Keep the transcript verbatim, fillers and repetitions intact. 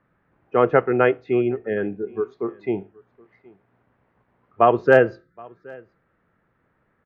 John chapter nineteen and verse thirteen. The Bible says,